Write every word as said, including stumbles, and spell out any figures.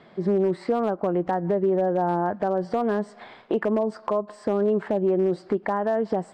disminució en la qualitat de vida de, de les dones i que molts cops són infradiagnosticades, ja